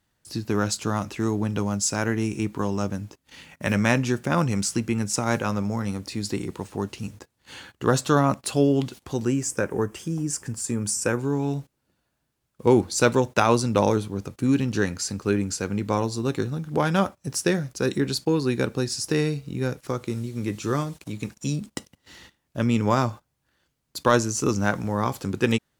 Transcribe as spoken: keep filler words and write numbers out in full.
to the restaurant through a window on Saturday, April eleventh, and a manager found him sleeping inside on the morning of Tuesday, April fourteenth. The restaurant told police that Ortiz consumed several, oh, several thousand dollars worth of food and drinks, including seventy bottles of liquor. Like, why not? It's there. It's at your disposal. You got a place to stay. You got fucking, you can get drunk. You can eat. I mean, wow. Surprised this doesn't happen more often. But then